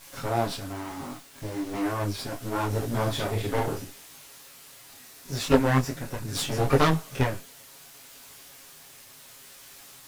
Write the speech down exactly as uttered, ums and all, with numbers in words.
התחלה של המאוד שערי שיווק הזה. זה שלמה ארצי כתב. זה שהוא כתב? כן.